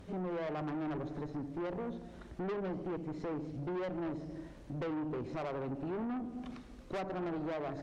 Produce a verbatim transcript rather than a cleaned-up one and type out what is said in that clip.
y media de la mañana los tres encierros, lunes dieciséis, viernes veinte y sábado veintiuno, cuatro novilladas